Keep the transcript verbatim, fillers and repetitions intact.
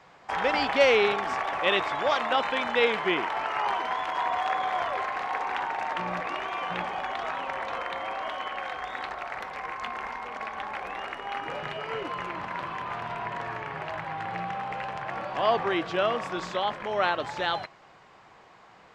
Many games, and it's one nothing Navy. Aubrey Jones, the sophomore out of South